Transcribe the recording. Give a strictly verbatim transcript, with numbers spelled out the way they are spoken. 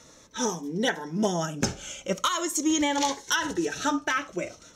Oh, never mind. If I was to be an animal, I would be a humpback whale.